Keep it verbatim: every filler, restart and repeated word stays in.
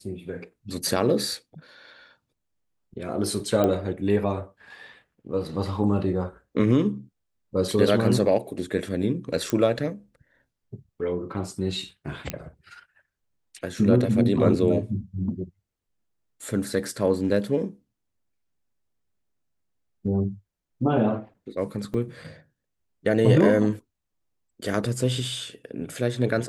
ziemlich weg. Soziales? Ja, alles Soziale, halt Lehrer, was, was auch immer, Digga. Mhm. Weißt du, was ich Lehrer kannst du meine? aber auch gutes Geld verdienen. Als Schulleiter. Bro, du kannst nicht. Ach ja. Als Nur, Schulleiter nur verdient man so Konsumentenvermögen. fünftausend, sechstausend netto. Ja. Naja. Das ist auch ganz cool. Ja, nee, Und du? ähm, ja, tatsächlich äh, vielleicht eine ganz